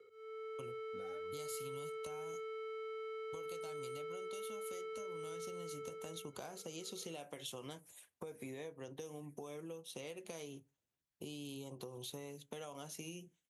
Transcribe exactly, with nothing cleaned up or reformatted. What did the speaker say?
Claro. Y así no está, porque también de pronto eso afecta, uno a veces necesita estar en su casa y eso si la persona pues vive de pronto en un pueblo cerca y, y entonces, pero aún así